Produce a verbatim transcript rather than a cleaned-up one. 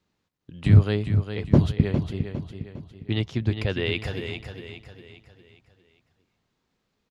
Durée et prospérité. Une équipe de cadets créée.